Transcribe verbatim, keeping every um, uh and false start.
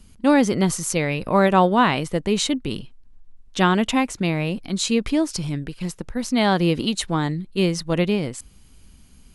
nor is it necessary or at all wise that they should be. John attracts Mary, and she appeals to him because the personality of each one is what it is.